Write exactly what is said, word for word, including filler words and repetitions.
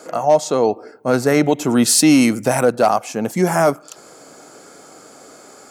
also is able to receive that adoption. If you have